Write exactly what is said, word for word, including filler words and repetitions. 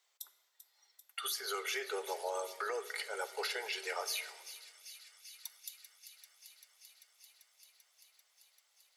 Tous ces objets donneront un bloc à la prochaine génération.